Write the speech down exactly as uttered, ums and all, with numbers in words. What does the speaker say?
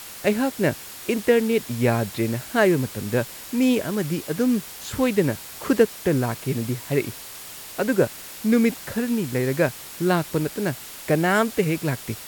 ꯑꯩꯍꯥꯛꯅ ꯏꯟꯇꯔꯅꯦꯠ ꯌꯥꯗ꯭ꯔꯦꯅ ꯍꯥꯏꯕ ꯃꯇꯝꯗ ꯃꯤ ꯑꯃꯗꯤ ꯑꯗꯨꯝ ꯁꯣꯏꯗꯅ ꯈꯨꯗꯛꯇ ꯂꯥꯛꯀꯦꯅꯗꯤ ꯍꯥꯏꯔꯛꯏ, ꯑꯗꯨꯒ ꯅꯨꯃꯤꯠ ꯈꯔꯅꯤ ꯂꯩꯔꯒ ꯂꯥꯛꯄ ꯅꯠꯇꯅ ꯀꯅꯥꯝꯇ ꯍꯦꯛ ꯂꯥꯛꯇꯦ꯫